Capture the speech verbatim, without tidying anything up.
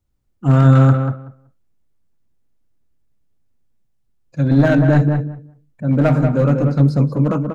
آه. طب اللاعب ده كان بيلعب في الدوريات الخمسة الكبرى.